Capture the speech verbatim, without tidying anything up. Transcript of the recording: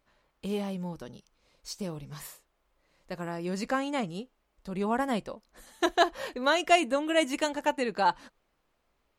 エーアイ モードにしております。だからよじかん以内に撮り終わらないと毎回どんぐらい時間かかってるか